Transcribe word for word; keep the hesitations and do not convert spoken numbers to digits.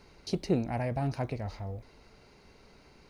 คิดถึงอะไรบ้างครับเกี่ยวกับเขา